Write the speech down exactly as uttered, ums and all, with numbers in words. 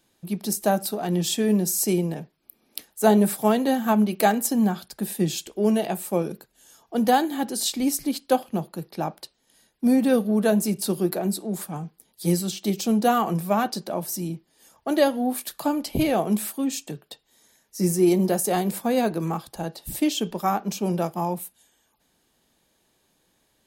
gibt es dazu eine schöne Szene. Seine Freunde haben die ganze Nacht gefischt, ohne Erfolg. Und dann hat es schließlich doch noch geklappt. Müde rudern sie zurück ans Ufer. Jesus steht schon da und wartet auf sie. Und er ruft, kommt her und frühstückt. Sie sehen, dass er ein Feuer gemacht hat. Fische braten schon darauf.